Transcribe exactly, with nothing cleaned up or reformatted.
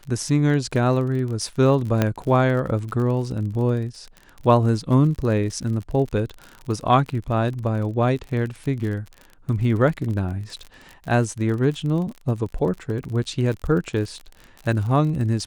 The singer's gallery was filled by a choir of girls and boys, while his own place in the pulpit was occupied by a white-haired figure, whom he recognized as the original of a portrait which he had purchased and hung in his